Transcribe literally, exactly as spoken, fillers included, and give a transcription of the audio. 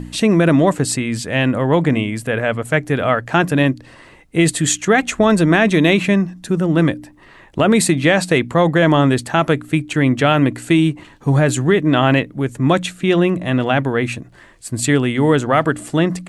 metamorphoses and orogenies that have affected our continent is to stretch one's imagination to the limit. Let me suggest a program on this topic featuring John McPhee, who has written on it with much feeling and elaboration. Sincerely yours, Robert Flint.